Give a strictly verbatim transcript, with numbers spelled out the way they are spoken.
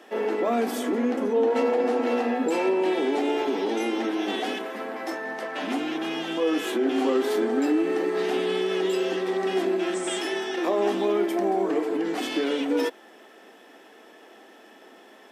My sweet Lord, mercy, mercy me. How much more abuse can this